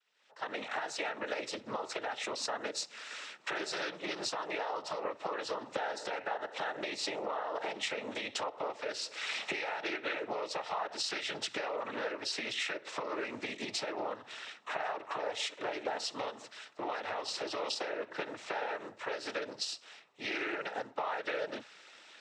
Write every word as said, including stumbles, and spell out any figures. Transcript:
Coming ASEAN-related multilateral summits. President Yoon Suk-yeol told reporters on Thursday about the planned meeting while entering the top office. He added that it was a hard decision to go on an overseas trip following the Itaewon crowd crush late last month. The White House has also confirmed Presidents Yoon and Biden